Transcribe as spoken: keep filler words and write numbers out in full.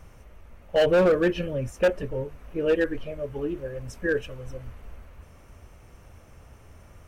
Although originally skeptical, he later became a believer in spiritualism.